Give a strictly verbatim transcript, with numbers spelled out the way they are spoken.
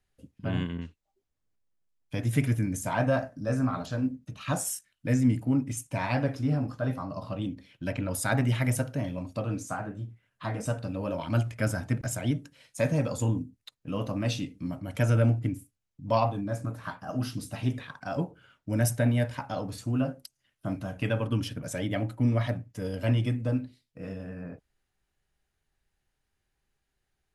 فاهم؟ امم. فدي فكره ان السعاده لازم علشان تتحس لازم يكون استيعابك ليها مختلف عن الاخرين. لكن لو السعاده دي حاجه ثابته، يعني لو نفترض ان السعاده دي حاجه ثابته، اللي هو لو عملت كذا هتبقى سعيد، ساعتها هيبقى ظلم. اللي هو طب ماشي، ما ما كذا ده ممكن بعض الناس ما تحققوش، مستحيل تحققه، وناس تانية تحققه بسهوله. فانت كده برضو مش هتبقى سعيد. يعني ممكن يكون واحد غني جدا، آه،